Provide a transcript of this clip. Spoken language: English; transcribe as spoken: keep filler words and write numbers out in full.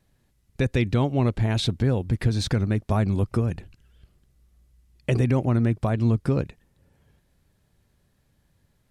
that they don't want to pass a bill because it's going to make Biden look good. And they don't want to make Biden look good.